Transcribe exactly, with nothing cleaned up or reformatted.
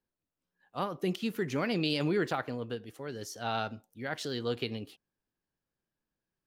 Oh, thank you for joining me. And we were talking a little bit before this. Um, you're actually located in